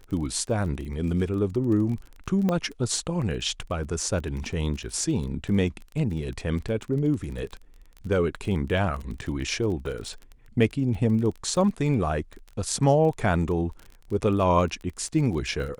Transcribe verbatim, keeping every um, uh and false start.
who was standing in the middle of the room, too much astonished by the sudden change of scene to make any attempt at removing it, though it came down to his shoulders, making him look something like a small candle with a large extinguisher